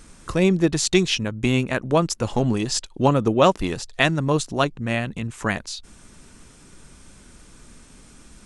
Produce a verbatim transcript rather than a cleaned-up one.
claimed the distinction of being at once the homeliest, one of the wealthiest, and the most liked man in France.